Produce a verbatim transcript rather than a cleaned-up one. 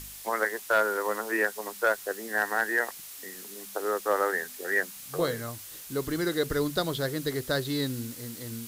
Hola, ¿qué tal? Buenos días, ¿cómo estás, Karina, Mario? Y un saludo a toda la audiencia, bien. Bueno, lo primero que preguntamos a la gente que está allí en, en,